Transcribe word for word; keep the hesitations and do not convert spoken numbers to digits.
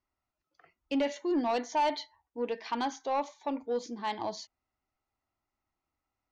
In der frühen Neuzeit wurde Cunnersdorf von Großenhain aus